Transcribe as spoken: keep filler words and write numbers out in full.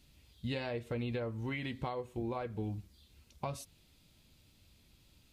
Yeah, if I need a really powerful light bulb, I'll